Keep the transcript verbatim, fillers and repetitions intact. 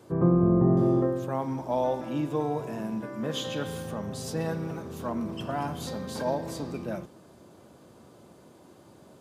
From all evil and mischief, from sin, from the crafts and assaults of the devil.